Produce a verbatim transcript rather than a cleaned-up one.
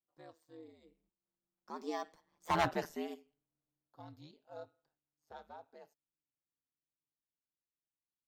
percer. Quand dit hop, ça va percer. Quand dit hop, ça va percer.